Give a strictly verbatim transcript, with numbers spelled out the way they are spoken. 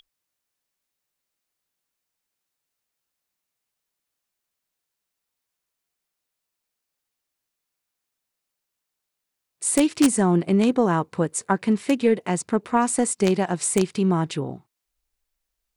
Safety Zone Enable outputs are configured as per process data of safety module.